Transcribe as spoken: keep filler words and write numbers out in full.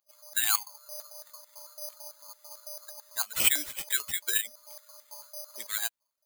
Now, now the shoes are still too big. You're going to have